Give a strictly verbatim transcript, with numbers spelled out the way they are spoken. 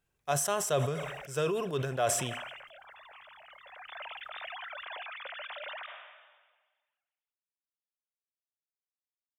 असां सभु ज़रूरु ॿुधंदासीं।